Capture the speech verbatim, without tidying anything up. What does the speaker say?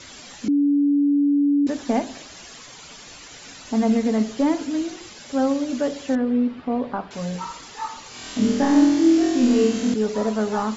the tick, and then you're going to gently, slowly but surely pull upwards. And then you need to do a bit of a rock